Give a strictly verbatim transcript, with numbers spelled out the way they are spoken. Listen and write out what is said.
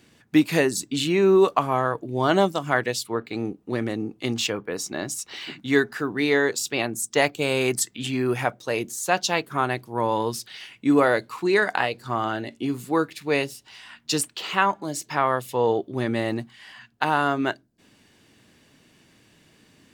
because you are one of the hardest working women in show business. Your career spans decades. You have played such iconic roles. You are a queer icon. You've worked with just countless powerful women. Um,